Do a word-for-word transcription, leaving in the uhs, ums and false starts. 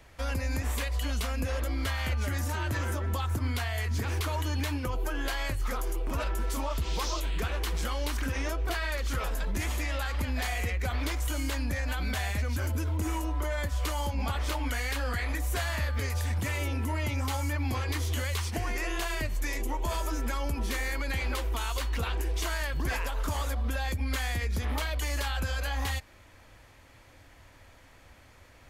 And it's extras under the mattress. Hot as a box of magic. Colder than North Alaska. Pull up to a rubber, got a Jones Cleopatra. Addicted like an addict. I mix them and then I match them. This blueberry strong, macho man, Randy Savage. Gang green, homie, money stretch. Elastic, revolvers don't jam. It ain't no five o'clock traffic. I call it black magic. Rabbit out of the hat.